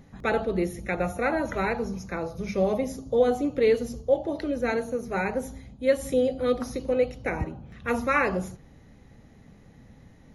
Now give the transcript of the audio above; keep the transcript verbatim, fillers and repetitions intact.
para poder se cadastrar as vagas, nos casos dos jovens, ou as empresas oportunizar essas vagas e assim ambos se conectarem. As vagas